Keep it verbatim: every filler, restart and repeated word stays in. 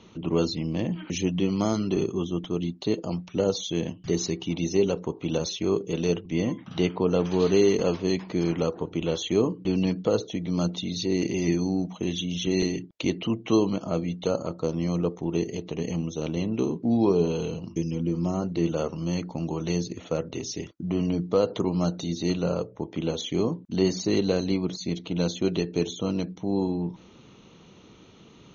droits humains. Je demande aux autorités en place de sécuriser la population et leurs biens, de collaborer avec la population, de ne pas stigmatiser et ou préjuger que tout homme habitant à Kaniola pourrait être un Muzalendo ou euh, un élément de l'armée congolaise F A R D C. De ne pas traumatiser la population, laisser la libre circulation des personnes pour